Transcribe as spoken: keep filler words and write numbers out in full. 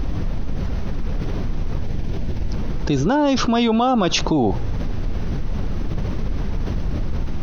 Ты знаешь мою мамочку?